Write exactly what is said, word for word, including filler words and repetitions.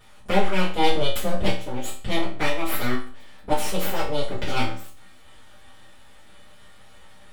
Edward gave me two pictures pinned by herself, which she sent me to Paris.